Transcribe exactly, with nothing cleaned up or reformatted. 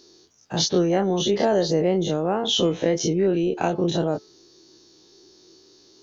Estudià música des de ben jove, solfeig i violí al conservatori.